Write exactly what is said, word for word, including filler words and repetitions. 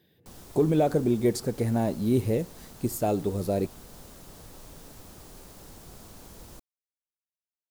कुल मिलाकर Bill Gates का कहना ये है कि साल दो हज़ार